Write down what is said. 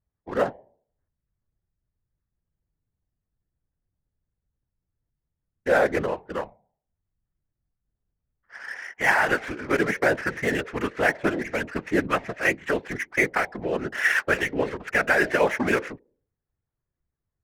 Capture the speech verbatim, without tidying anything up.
Ja, genau, genau. Ja, das würde mich mal interessieren, jetzt wo du es sagst, würde mich mal interessieren, was das eigentlich aus dem Spreepark geworden ist, weil der große Skandal ist ja auch schon wieder